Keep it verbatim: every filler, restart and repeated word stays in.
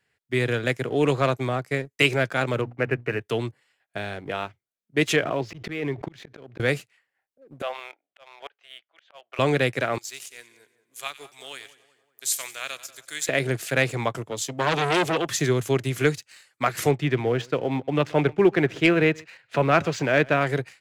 weer eh, lekker oorlog aan het maken. Tegen elkaar, maar ook met het peloton. Ehm, ja, weet je, als die twee in een koers zitten op de weg, dan, dan wordt die koers al belangrijker aan zich en eh, vaak ook mooier. Dus vandaar dat de keuze eigenlijk vrij gemakkelijk was. We hadden heel veel opties hoor, voor die vlucht, maar ik vond die de mooiste. Om, omdat Van der Poel ook in het geel reed. Van Aert was zijn uitdager.